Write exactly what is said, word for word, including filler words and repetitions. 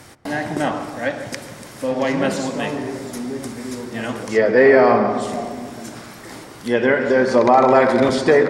Knock him out, right? But why are you messing with me? You know? Yeah, they, um, yeah, there, there's a lot of lags. We're going to stay.